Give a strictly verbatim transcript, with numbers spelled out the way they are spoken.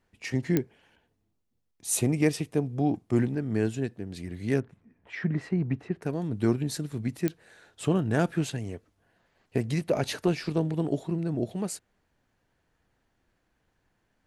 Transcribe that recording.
Çünkü seni gerçekten bu bölümden mezun etmemiz gerekiyor. Ya şu liseyi bitir, tamam mı? Dördüncü sınıfı bitir. Sonra ne yapıyorsan yap. Ya gidip de açıktan şuradan buradan okurum deme, okumazsın.